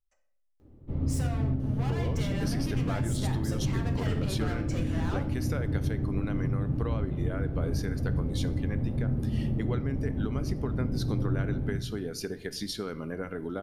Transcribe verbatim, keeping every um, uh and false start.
Existen varios estudios con correlación la ingesta de café con una menor probabilidad de padecer esta condición genética. Igualmente, lo más importante es controlar el peso y hacer ejercicio de manera regular.